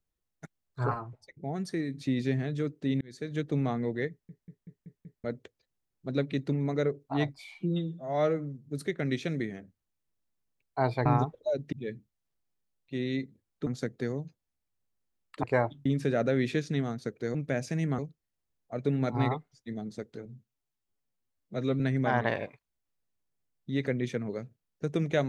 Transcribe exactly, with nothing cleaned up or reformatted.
तो हाँ। ऐसी कौन सी चीजें हैं जो तीन विशेष जो तुम मांगोगे, बट मतलब कि तुम मगर एक अच्छा। और उसके कंडीशन भी हैं। ऐसा तीन से हाँ। ज्यादा आती है कि तुम मांग सकते हो, तुम क्या? तीन से ज्यादा विशेष नहीं मांग सकते हो, तुम पैसे नहीं मांगो, और तुम मरने का हाँ। विश नहीं मांग सकते हो, मतलब नहीं मरने, अरे। ये कंडीशन होगा। तो तुम क्या